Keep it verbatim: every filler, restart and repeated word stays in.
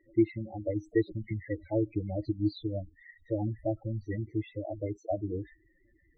zwischen Arbeitstechnischen Vertrag United Visual, Vereinfachung sämtlicher Arbeitsabläufe.